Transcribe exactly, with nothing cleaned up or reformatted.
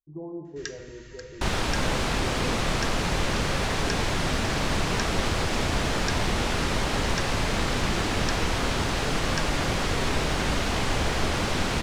going for them is that